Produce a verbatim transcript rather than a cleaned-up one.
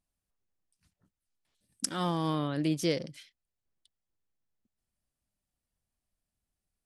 哦，理解。